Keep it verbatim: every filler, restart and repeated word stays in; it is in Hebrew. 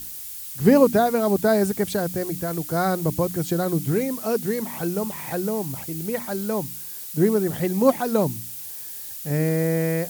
גבירותיי ורבותיי, איזה כיף שאתם איתנו כאן בפודקאסט שלנו Dream a Dream, חלום חלום, חלמי חלום, Dream a Dream, חלמו חלום.